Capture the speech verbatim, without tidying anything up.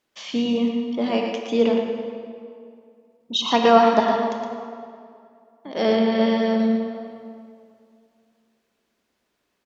في في حاجات كتيرة، مش حاجة واحدة حتى. آمم